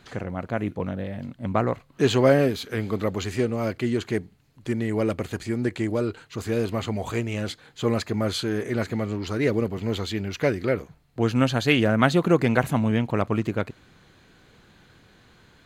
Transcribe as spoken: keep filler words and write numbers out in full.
que remarcar y poner en, en valor. Eso va es en contraposición, ¿no?, a aquellos que tienen igual la percepción de que igual sociedades más homogéneas son las que más eh, en las que más nos gustaría. Bueno, pues no es así en Euskadi, claro. Pues no es así, y además yo creo que engarza muy bien con la política que